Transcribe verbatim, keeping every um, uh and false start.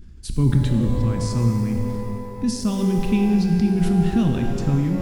Spoken to replied sullenly, "This Solomon Kane is a demon from hell, I tell you.